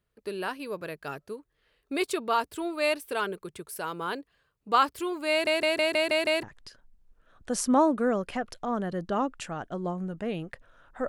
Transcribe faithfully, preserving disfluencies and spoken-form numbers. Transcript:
اللہ وبرکاتہ مےٚ چھ باتھروٗم ویر سرٛانہٕ کُٹھیُک سامان باتھروٗم ویر The small girl kept on at a dog trot along the bank, her